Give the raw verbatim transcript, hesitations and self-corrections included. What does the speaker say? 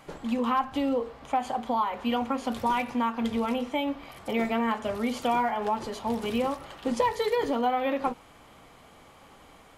you have to press apply. If you don't press apply, it's not going to do anything, and you're going to have to restart and watch this whole video. It's actually good, so then I'm going to come.